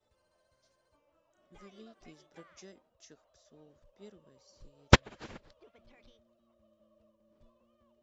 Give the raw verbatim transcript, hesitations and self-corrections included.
великий из бродячих псов первая серия.